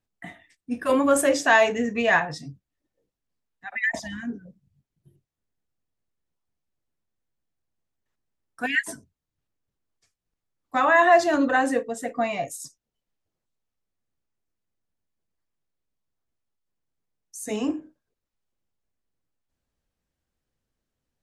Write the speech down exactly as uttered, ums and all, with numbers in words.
E como você está aí de viagem? Viajando? Conhece? Qual é a região do Brasil que você conhece? Sim?